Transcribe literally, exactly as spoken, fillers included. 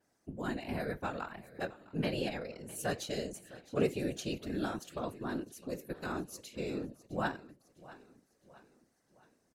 one area of our life, but many areas, such as what have you achieved in the last twelve months with regards to work?